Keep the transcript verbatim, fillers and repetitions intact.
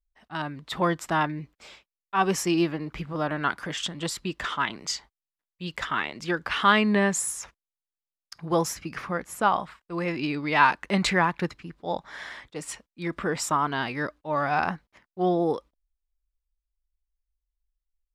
um, towards them. Obviously, even people that are not Christian, just be kind. Be kind. Your kindness will speak for itself. The way that you react, interact with people, just your persona, your aura will